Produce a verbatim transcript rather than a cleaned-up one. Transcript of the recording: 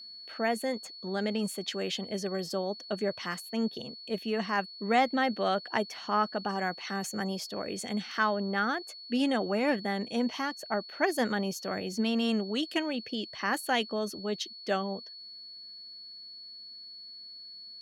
present limiting situation is a result of your past thinking. If you have read my book, I talk about our past money stories and how not being aware of them impacts our present money stories, meaning we can repeat past cycles which don't